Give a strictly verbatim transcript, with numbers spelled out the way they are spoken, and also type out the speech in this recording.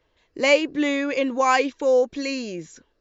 Lay blue in Y four, please.